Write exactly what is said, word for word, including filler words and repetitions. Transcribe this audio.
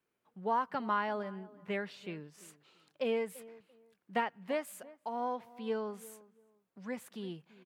walk a mile in their shoes, is that this all feels risky